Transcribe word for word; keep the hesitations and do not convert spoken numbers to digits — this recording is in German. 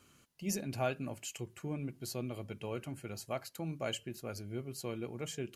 Diese enthalten oft Strukturen mit besonderer Bedeutung für das Wachstum, beispielsweise Wirbelsäule oder Schilddrüse.